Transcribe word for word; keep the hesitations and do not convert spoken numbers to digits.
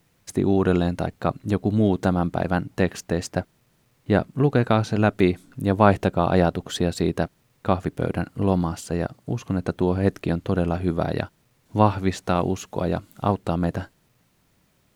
uudelleen tai joku muu tämän päivän teksteistä. Ja lukekaa se läpi ja vaihtakaa ajatuksia siitä kahvipöydän lomassa. Ja uskon, että tuo hetki on todella hyvä ja vahvistaa uskoa ja auttaa meitä